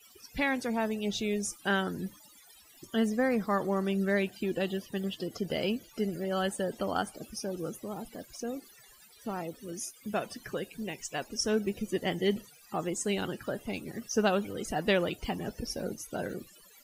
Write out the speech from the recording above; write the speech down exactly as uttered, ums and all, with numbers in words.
his parents are having issues. Um, it's very heartwarming, very cute. I just finished it today. Didn't realize that the last episode was the last episode. So I was about to click next episode because it ended, obviously, on a cliffhanger. So that was really sad. There are like ten episodes that are